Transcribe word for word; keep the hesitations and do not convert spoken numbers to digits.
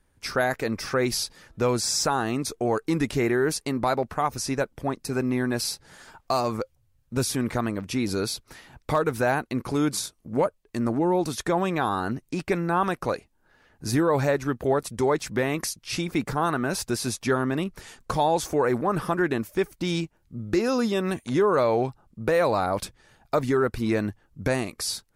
track and trace those signs or indicators in Bible prophecy that point to the nearness of the soon coming of Jesus. Part of that includes what in the world is going on economically. Zero Hedge reports Deutsche Bank's chief economist, this is Germany, calls for a one hundred fifty billion euro bailout of European banks.